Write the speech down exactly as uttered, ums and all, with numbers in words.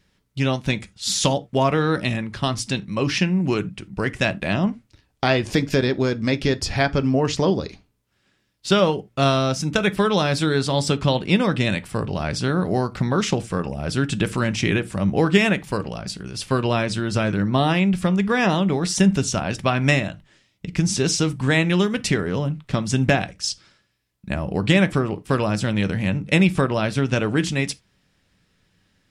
You don't think salt water and constant motion would break that down? I think that it would make it happen more slowly. So, uh, synthetic fertilizer is also called inorganic fertilizer or commercial fertilizer to differentiate it from organic fertilizer. This fertilizer is either mined from the ground or synthesized by man. It consists of granular material and comes in bags. Now, organic fer- fertilizer, on the other hand, any fertilizer that originates